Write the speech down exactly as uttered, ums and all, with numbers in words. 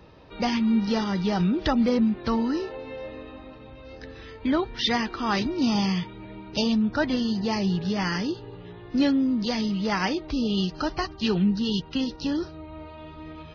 đang dò dẫm trong đêm tối. Lúc ra khỏi nhà, em có đi giày vải, nhưng giày vải thì có tác dụng gì kia chứ?